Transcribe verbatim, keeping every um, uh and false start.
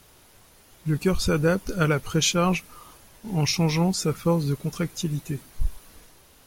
Le cœur s'adapte à la précharge en changeant sa force de contractilité.